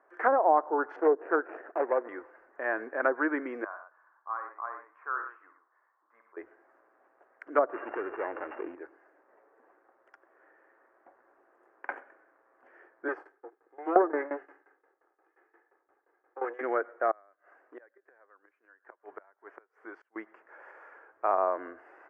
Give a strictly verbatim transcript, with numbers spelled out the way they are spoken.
It's kind of awkward, so church, I love you, and, and I really mean that. I, I cherish you deeply. Not just because it's Valentine's Day either. This morning, oh, and you know what, uh, yeah, good to have our missionary couple back with us this week. Um,